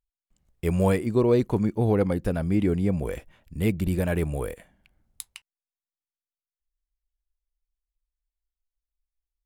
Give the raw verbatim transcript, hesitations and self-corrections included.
ĩmwe igũrũ wa ikũmi ũhũre maita na mirioni ĩmwe nĩ ngiri igana rĩmwe.